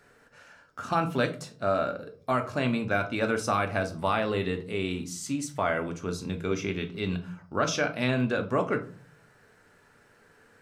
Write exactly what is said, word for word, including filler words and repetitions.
conflict uh, are claiming that the other side has violated a ceasefire which was negotiated in Russia and uh, brokered